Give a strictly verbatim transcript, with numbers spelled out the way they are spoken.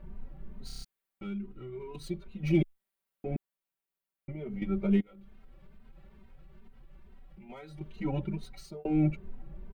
Velho, eu, eu sinto que dinheiro na minha vida, tá ligado? Mais do que outros que são, tipo,